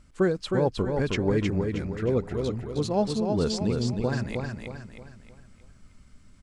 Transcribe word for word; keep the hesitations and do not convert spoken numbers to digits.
Fritz, while perpetuating ventriloquism, was also listening and planning.